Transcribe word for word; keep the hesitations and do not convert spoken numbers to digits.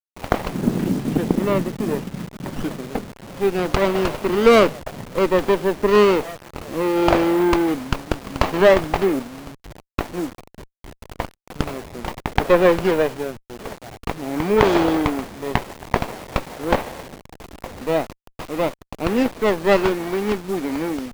Что, стреляет отсюда? Отсюда по мне стрелять. Это Т С три два ду. Покажи, где возьмем. Мой, вот. Да, да. Они сказали, мы не будем. Ну,